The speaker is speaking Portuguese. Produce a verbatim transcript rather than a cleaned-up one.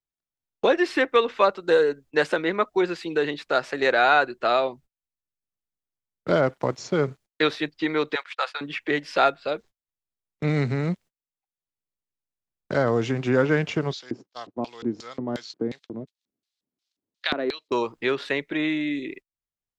Pode ser pelo fato de- dessa mesma coisa, assim, da gente estar acelerado e tal. É, pode ser. Eu sinto que meu tempo está sendo desperdiçado, sabe? Uhum. É, hoje em dia a gente não sei se tá valorizando mais tempo, né? Cara, eu tô. Eu sempre.